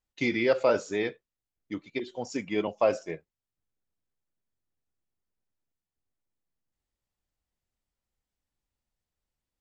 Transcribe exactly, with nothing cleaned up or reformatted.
queria fazer e o que, que eles conseguiram fazer.